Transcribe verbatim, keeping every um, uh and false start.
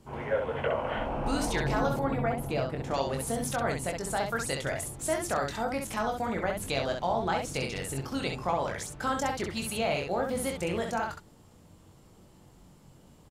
We have liftoff. Boost your California red scale control with Senstar Insecticide for Citrus. Senstar targets California red scale at all life stages, including crawlers. Contact your P C A or visit Valent dot com.